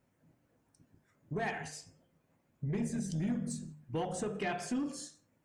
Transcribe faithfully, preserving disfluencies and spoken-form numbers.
Where's Missus Luke's box of capsules?